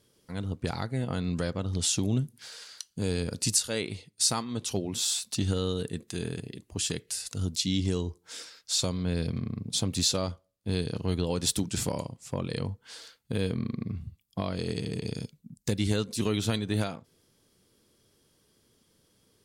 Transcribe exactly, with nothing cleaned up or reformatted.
der hedder Bjarke, og en rapper, der hedder Sune. Øh, og de tre, sammen med Troels, de havde et, øh, et projekt, der hed G-Hill, som, øh, som de så øh, rykkede over i det studie for, for at lave. Øh, og øh, da de havde, de rykkede så ind i det her